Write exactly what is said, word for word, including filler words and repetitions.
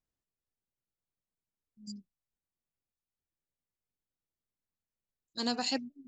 انا بحب